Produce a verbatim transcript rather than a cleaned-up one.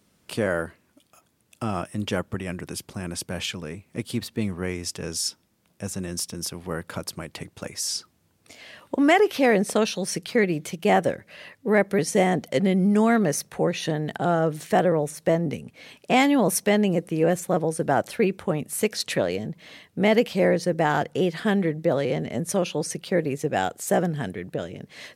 care uh, in jeopardy under this plan especially. It keeps being raised as as an instance of where cuts might take place. Well, Medicare and Social Security together represent an enormous portion of federal spending. Annual spending at the U S level is about three point six trillion dollars. Medicare is about eight hundred billion dollars, and Social Security is about seven hundred billion dollars.